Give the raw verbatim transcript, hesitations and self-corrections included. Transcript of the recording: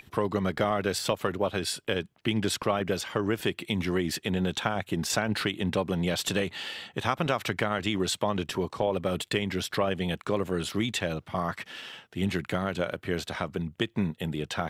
Programme Garda suffered what is uh, being described as horrific injuries in an attack in Santry in Dublin yesterday. It happened after Gardaí responded to a call about dangerous driving at Gulliver's Retail Park. The injured Garda appears to have been bitten in the attack.